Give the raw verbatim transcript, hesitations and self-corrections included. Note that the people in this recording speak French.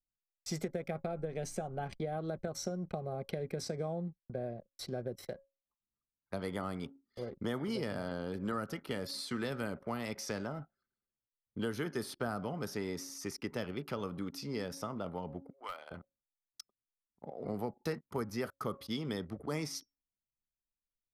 Si tu étais capable de rester en arrière de la personne pendant quelques secondes, ben, tu l'avais fait. Tu avais gagné. Oui. Mais oui, euh, Neurotic soulève un point excellent. Le jeu était super bon, mais c'est ce qui est arrivé. Call of Duty euh, semble avoir beaucoup, euh, on va peut-être pas dire copié, mais beaucoup inspiré.